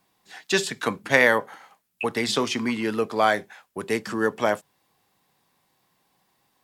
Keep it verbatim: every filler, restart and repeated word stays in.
just to compare what their social media look like, what their career platform.